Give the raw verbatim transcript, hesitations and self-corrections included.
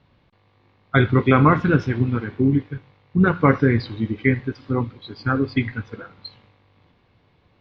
Al proclamarse la Segunda República, una parte de sus dirigentes fueron procesados y encarcelados.